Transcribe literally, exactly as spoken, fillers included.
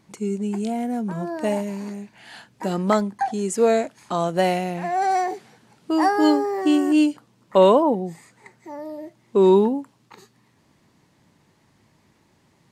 to the animal fair. The monkeys were all there. Ooh, ooh, ee, oh, ooh.